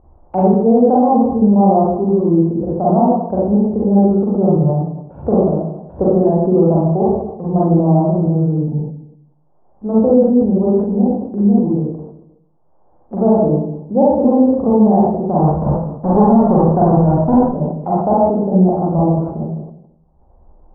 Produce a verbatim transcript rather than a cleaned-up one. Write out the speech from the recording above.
А если это сама воспринимала обслуживающий персонал как нечто неодушевленное, что-то, что приносило комфорт в мою налаженную жизнь. Но той жизни больше нет и не будет. В этой я всего лишь скромная официантка, уже нашего старого расстаться, оставшейся мне от бабушки.